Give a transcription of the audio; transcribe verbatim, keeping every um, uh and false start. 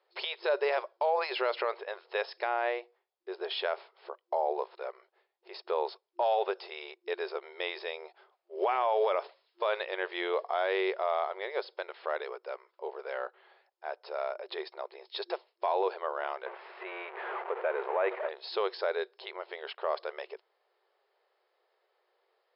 Pizza, they have all these restaurants, and this guy is the chef for all of them. He spills all the tea. It is amazing. Wow, what a fun interview. I, uh, I'm going to go spend a Friday with them over there at, uh, at Jason Aldean's just to follow him around and see what that is like. I'm so excited. Keep my fingers crossed I make it.